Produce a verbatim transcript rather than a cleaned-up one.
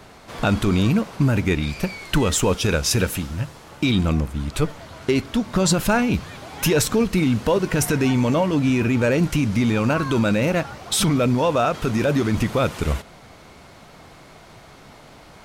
Antonino, Margherita, tua suocera Serafina, il nonno Vito. E tu cosa fai? Ti ascolti il podcast dei monologhi irriverenti di Leonardo Manera sulla nuova app di Radio ventiquattro.